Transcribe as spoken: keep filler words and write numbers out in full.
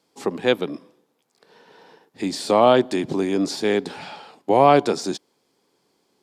from heaven. He sighed deeply and said, "Why does this